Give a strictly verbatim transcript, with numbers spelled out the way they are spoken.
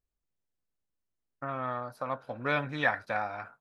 เอ่อสำหรับผมเรื่องที่อยากจะ